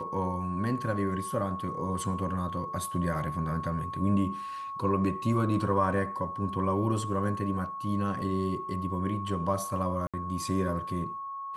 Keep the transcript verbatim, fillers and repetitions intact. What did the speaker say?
ho- mentre avevo il ristorante ho- sono tornato a studiare fondamentalmente, quindi con l'obiettivo di trovare, ecco, appunto un lavoro sicuramente di mattina e, e di pomeriggio, basta lavorare di sera perché